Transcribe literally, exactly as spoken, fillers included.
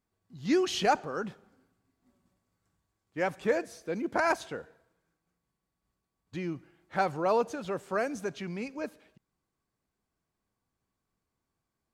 You shepherd. Do you have kids? Then you pastor. Do you have relatives or friends that you meet with?